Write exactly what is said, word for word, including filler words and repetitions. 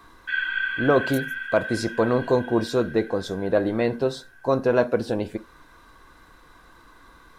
Loki participó en un concurso de consumir alimentos contra la personificación